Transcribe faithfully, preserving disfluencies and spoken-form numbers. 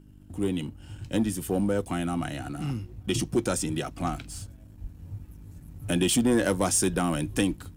Ukrainian and this is former Quina Mayana. They should put us in their plans. And they shouldn't ever sit down and think